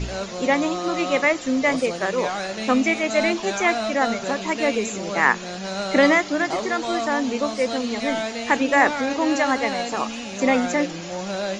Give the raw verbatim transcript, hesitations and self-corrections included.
이란의 핵무기 개발 중단 대가로 경제 제재를 해제하기로 하면서 타결됐습니다. 그러나 도널드 트럼프 전 미국 대통령은 합의가 불공정하다면서 지난 이천